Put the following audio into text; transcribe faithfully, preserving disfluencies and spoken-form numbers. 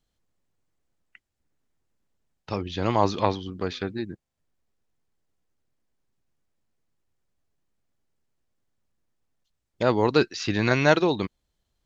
Tabii canım, az az buz bir başarı değildi. Ya bu arada silinenler de oldu.